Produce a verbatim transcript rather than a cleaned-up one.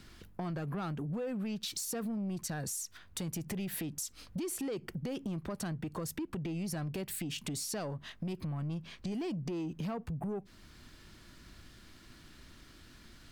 underground wey reach seven meters twenty-three feet. This lake dey important because people dey use am get fish to sell, make money. The lake dey help grow